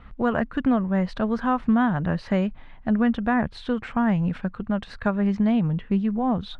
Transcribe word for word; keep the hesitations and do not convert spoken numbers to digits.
Well, I could not rest. I was half mad, I say, and went about, still trying if I could not discover his name and who he was.